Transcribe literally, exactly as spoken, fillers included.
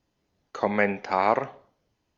Kommentar